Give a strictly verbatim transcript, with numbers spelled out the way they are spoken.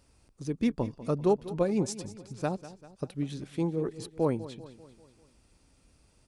The people adopt by instinct that at which the finger is pointed.